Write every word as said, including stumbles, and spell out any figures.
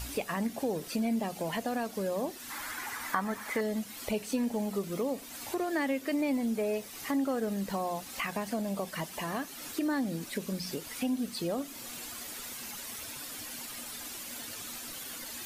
않고 지낸다고 하더라고요. 아무튼 백신 공급으로 코로나를 끝내는데 한 걸음 더 다가서는 것 같아 희망이 조금씩 생기지요.